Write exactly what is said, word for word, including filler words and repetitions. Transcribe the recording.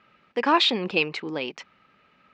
The caution came too late.